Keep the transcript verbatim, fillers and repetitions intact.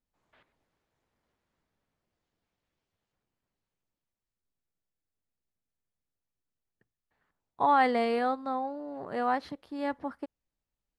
Olha, eu não. Eu acho que é porque